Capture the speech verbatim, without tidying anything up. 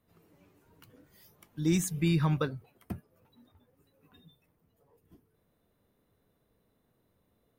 Please be humble.